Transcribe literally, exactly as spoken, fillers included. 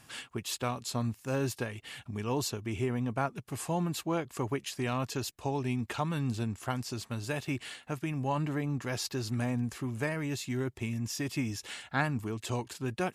which starts on Thursday, and we'll also be hearing about the performance work for which the artists Pauline Cummins and Francis Mazzetti have been wandering dressed as men through various European cities, and we'll talk to the Dutch